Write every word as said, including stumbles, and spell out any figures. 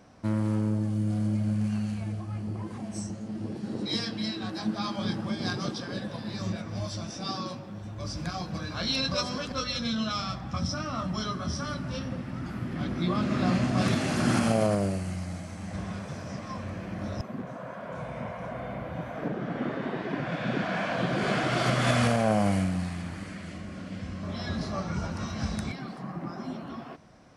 Bien, bien, acá estamos después de anoche haber comido un hermoso asado cocinado por el... Ahí en este momento viene en una pasada, un vuelo rasante, activando la bomba de...